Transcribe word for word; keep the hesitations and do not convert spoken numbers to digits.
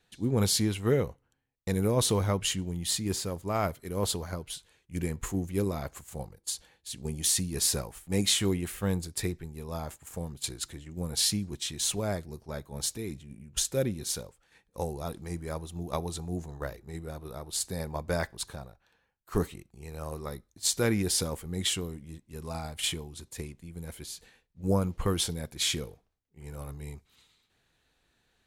we want to see is real. And it also helps you when you see yourself live. It also helps you to improve your live performance. So when you see yourself, make sure your friends are taping your live performances because you want to see what your swag look like on stage. You, you study yourself. Oh, I, maybe I was move, I wasn't moving right. Maybe I was I was standing. My back was kind of crooked. You know, like study yourself and make sure you, your live shows are taped, even if it's one person at the show. You know what I mean?